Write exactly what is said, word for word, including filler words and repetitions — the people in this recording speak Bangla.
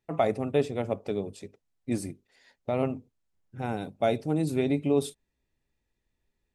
পাইথনটাই শেখা সব থেকে উচিত, ইজি। কারণ হ্যাঁ, পাইথন ইজ ভেরি ক্লোজ